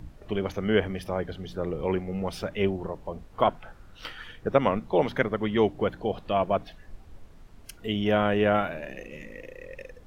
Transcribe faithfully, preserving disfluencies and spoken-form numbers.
tuli vasta myöhemmistä aikaisemmista, oli muun muassa Euroopan Cup. Ja tämä on nyt kolmas kerta, kun joukkueet kohtaavat. Ja, ja